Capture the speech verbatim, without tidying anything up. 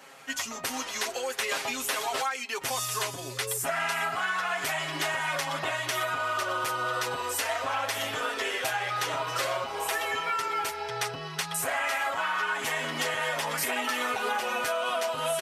Treat you good, you always they abuse. Now why you they cause trouble? Say why yenye udenyo. Say why we know they like your trouble. Say why yenye udenyo.